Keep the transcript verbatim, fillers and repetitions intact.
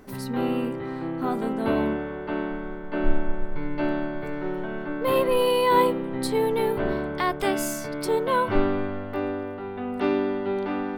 Me all alone. Maybe I'm too new at this to know